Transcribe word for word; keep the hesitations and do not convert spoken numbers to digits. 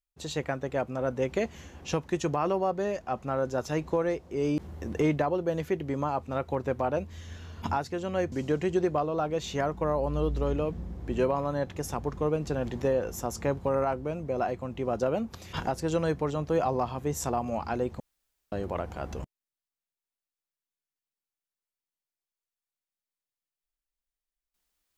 সেখান থেকে আপনারা দেখে সবকিছু ভালোভাবে আপনারা যাচাই করে এই এই ডাবল বেনিফিট বীমা আপনারা করতে পারেন। আজকের জন্য এই ভিডিওটি যদি ভালো লাগে শেয়ার করার অনুরোধ রইল। বিজয় বাংলা নেটকে সাপোর্ট করবেন, চ্যানেলটিতে সাবস্ক্রাইব করে রাখবেন, বেল আইকনটি বাজাবেন। আজকের জন্য এই পর্যন্তই। আল্লাহ হাফিজ। সালামু আলাইকুম ওয়া বারাকাতুহু।